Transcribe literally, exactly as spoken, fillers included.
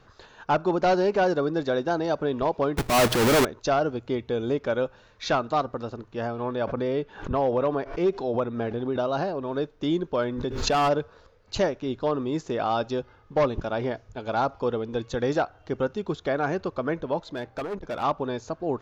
आपको बता दें कि आज रविंद्र जडेजा ने अपने नौ पॉइंट पाँच ओवरों में चार विकेट लेकर शानदार प्रदर्शन किया है। उन्होंने अपने नौ ओवरों में एक ओवर मेडन भी डाला है। उन्होंने तीन पॉइंट चार छः की इकॉनमी से आज बॉलिंग कराई है। अगर आपको रविंद्र जडेजा के प्रति कुछ कहना है तो कमेंट बॉक्स में कमेंट कर आप उन्हें सपोर्ट